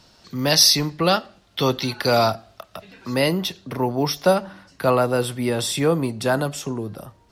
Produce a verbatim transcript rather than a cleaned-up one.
Més simple, tot i que menys robusta que la desviació mitjana absoluta.